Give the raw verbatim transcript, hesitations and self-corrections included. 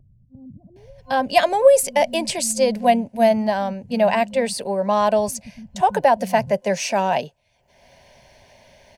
Um, yeah, I'm always uh, interested when, when um, you know, actors or models talk about the fact that they're shy.